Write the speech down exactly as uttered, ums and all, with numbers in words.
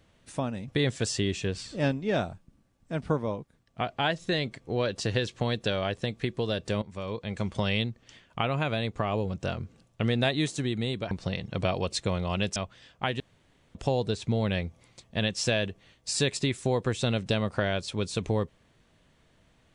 funny. Being facetious. And, yeah, and provoke. I, I think, what to his point, though, I think people that don't vote and complain, I don't have any problem with them. I mean, that used to be me, but I complain about what's going on. It's, I just polled this morning, and it said sixty-four percent of Democrats would support